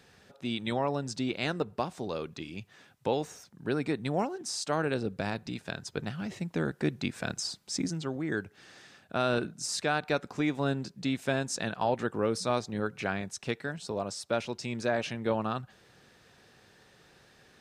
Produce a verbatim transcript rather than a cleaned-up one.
The New Orleans D and the Buffalo D, both really good. New Orleans started as a bad defense, but now I think they're a good defense. Seasons are weird. Uh, Scott got the Cleveland defense and Aldrick Rosas, New York Giants kicker. So a lot of special teams action going on.